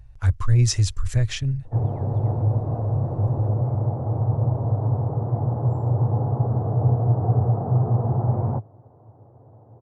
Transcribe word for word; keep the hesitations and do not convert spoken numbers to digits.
I praise His perfection.